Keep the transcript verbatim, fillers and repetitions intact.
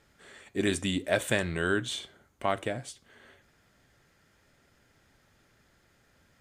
It is the F N Nerds podcast.